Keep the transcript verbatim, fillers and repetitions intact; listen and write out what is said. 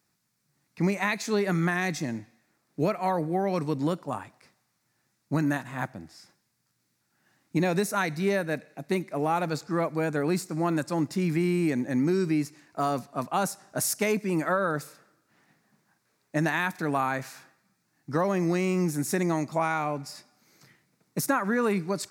Can we actually imagine what our world would look like when that happens? You know, this idea that I think a lot of us grew up with, or at least the one that's on T V and, and movies, of, of us escaping Earth in the afterlife, growing wings and sitting on clouds, it's not really what